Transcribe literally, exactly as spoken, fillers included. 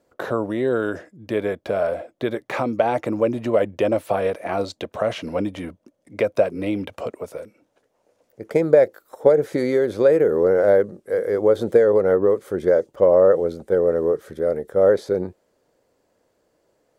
career did it uh, did it come back, and when did you identify it as depression? When did you get that name to put with it? It came back quite a few years later. When I, it wasn't there when I wrote for Jack Paar. It wasn't there when I wrote for Johnny Carson.